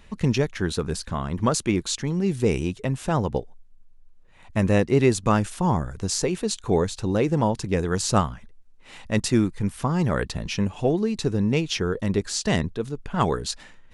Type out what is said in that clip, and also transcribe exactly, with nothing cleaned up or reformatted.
Conjectures of this kind must be extremely vague and fallible, and that it is by far the safest course to lay them altogether aside, and to confine our attention wholly to the nature and extent of the powers